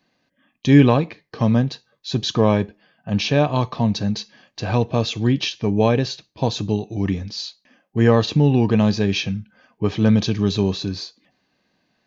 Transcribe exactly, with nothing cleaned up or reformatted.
Do like, comment, subscribe, and share our content to help us reach the widest possible audience. We are a small organization with limited resources.